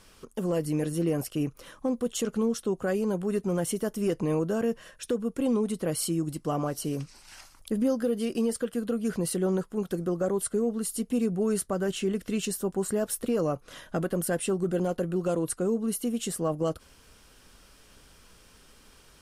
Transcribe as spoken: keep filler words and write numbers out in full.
Владимир Зеленский. Он подчеркнул, что Украина будет наносить ответные удары, чтобы принудить Россию к дипломатии. В Белгороде и нескольких других населенных пунктах Белгородской области перебои с подачей электричества после обстрела. Об этом сообщил губернатор Белгородской области Вячеслав Гладков.